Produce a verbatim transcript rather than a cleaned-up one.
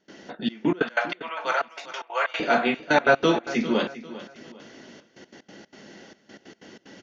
Liburu eta artikulu garrantzitsu ugari argitaratu zituen.